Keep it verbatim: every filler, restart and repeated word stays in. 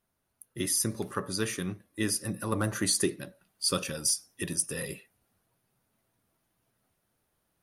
A simple preposition is an elementary statement, such as "It is day".